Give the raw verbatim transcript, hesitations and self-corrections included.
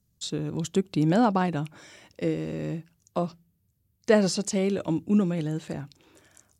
vores dygtige medarbejdere. Øh, og der er der så tale om unormal adfærd.